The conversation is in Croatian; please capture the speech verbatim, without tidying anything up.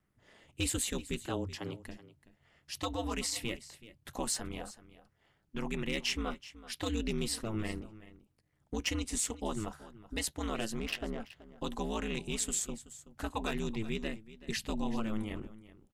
Isus je upitao učenike: što govori svijet? Tko sam ja? Drugim riječima, što ljudi misle o meni? Učenici su odmah, bez puno razmišljanja, odgovorili Isusu kako ga ljudi vide i što govore o njemu.